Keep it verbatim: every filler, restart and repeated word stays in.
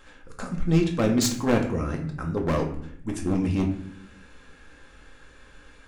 accompanied by Mister Gradgrind and the whelp, with whom he